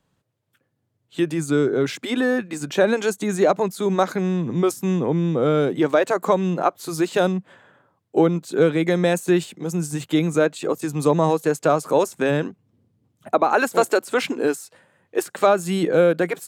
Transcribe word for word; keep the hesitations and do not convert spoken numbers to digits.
hier diese äh, Spiele, diese Challenges, die sie ab und zu machen müssen, um äh, ihr Weiterkommen abzusichern. Und äh, regelmäßig müssen sie sich gegenseitig aus diesem Sommerhaus der Stars rauswählen. Aber alles, was dazwischen ist, ist quasi, äh, da gibt es